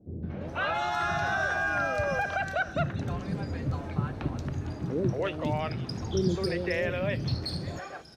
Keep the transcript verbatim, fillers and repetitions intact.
โอ้ยก่อนรุ่นในเจเลย